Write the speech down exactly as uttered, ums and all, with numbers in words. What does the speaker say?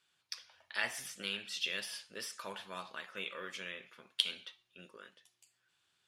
As its name suggests, this cultivar likely originated from Kent, England.